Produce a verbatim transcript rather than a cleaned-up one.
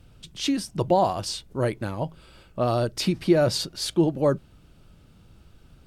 she's the boss right now. Uh, T P S School Board